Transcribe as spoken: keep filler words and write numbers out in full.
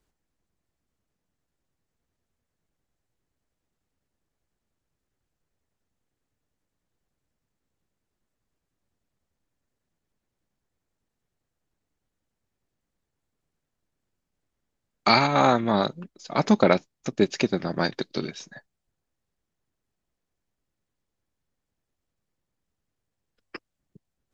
ああ、まあ、後から取ってつけた名前ってことですね。